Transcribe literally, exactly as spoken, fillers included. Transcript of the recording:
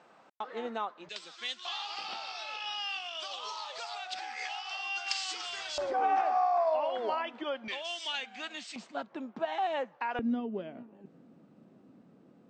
In and out. He does a fan. Oh, oh my goodness. Oh my goodness. He slept in bed. Out of nowhere.